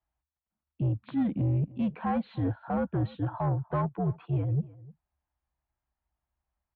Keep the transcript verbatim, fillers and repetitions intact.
以至于一开始喝的时候都不甜。